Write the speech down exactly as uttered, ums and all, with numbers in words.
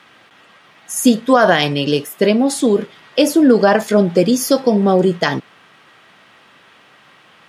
Situada en el extremo sur, es un lugar fronterizo con Mauritania.